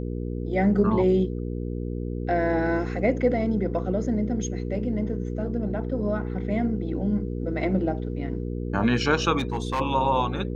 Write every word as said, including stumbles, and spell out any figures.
يانجو اه. بلاي. آه حاجات كده يعني، بيبقى خلاص ان انت مش محتاج ان انت تستخدم اللابتوب، هو حرفيا بيقوم بمقام اللابتوب يعني. يعني شاشة بيتوصل لها نت